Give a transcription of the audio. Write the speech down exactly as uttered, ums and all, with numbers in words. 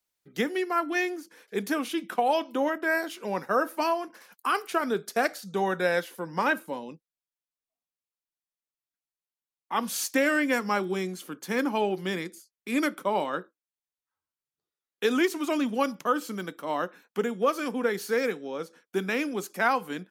give me my wings until she called DoorDash on her phone. I'm trying to text DoorDash from my phone. I'm staring at my wings for ten whole minutes in a car. At least it was only one person in the car, but it wasn't who they said it was. The name was Calvin.